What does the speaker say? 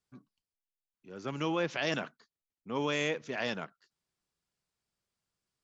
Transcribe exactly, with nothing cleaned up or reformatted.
يا زلمه نو واي في عينك، نو واي في عينك.